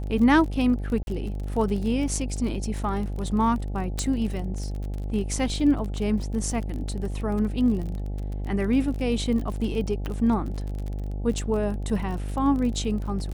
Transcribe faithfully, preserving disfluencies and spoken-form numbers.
It now came quickly, for the year sixteen eighty-five was marked by two events: the accession of James the Second to the throne of England, and the revocation of the Edict of Nantes, which were to have far-reaching consequences.